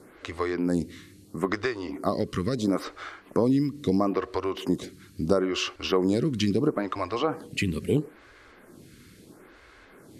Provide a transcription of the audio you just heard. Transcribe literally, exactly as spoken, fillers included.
wojennej w Gdyni, a oprowadzi nas po nim komandor porucznik Dariusz Żołnieruk. Dzień dobry, panie komandorze. Dzień dobry.